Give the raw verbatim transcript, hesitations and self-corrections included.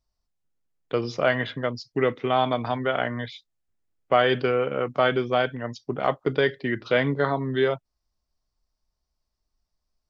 Das ist eigentlich ein ganz guter Plan. Dann haben wir eigentlich beide, äh, beide Seiten ganz gut abgedeckt. Die Getränke haben wir.